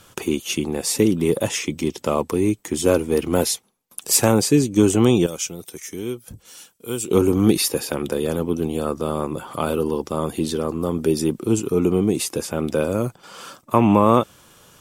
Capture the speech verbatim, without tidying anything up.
peykinəsəyli əşki girdabı güzər verməz. Sənsiz gözümün yaşını töküb, öz ölümümü istəsəm də, yəni bu dünyadan, ayrılıqdan, hicrandan bezib, öz ölümümü istəsəm də, amma